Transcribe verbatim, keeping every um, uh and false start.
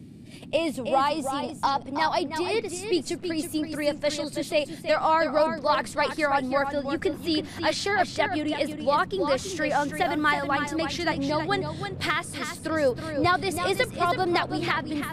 is rising, rising up. up. Now, I now, did, I did speak to Precinct three officials to say there are roadblocks right here on Moorfield. You can see a sheriff deputy is blocking this street on Seven Mile Line to make sure that no one passes through. Now, this is a problem that we have been